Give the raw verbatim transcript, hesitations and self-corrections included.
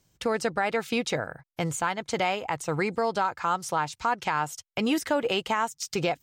towards a brighter future and sign up today at Cerebral.com slash podcast and use code ACAST to get